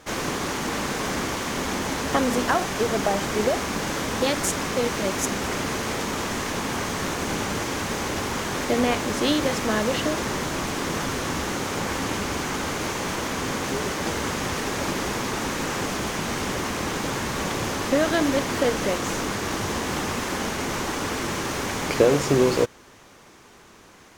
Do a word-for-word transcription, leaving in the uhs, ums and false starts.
Haben Sie auch Ihre Beispiele? Jetzt Bildwechsel. Bemerken Sie das Magische? Höre mit Filmtext. Grenzenlos